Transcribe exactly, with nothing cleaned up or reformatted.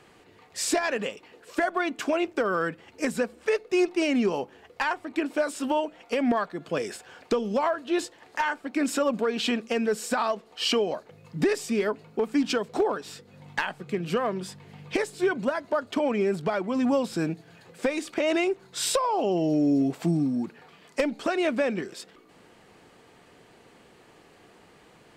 Saturday, February twenty-third, is the fifteenth annual African Festival in Marketplace, the largest African celebration in the South Shore. This year will feature, of course, African drums, History of Black Barktonians by Willie Wilson, face painting, soul food, and plenty of vendors.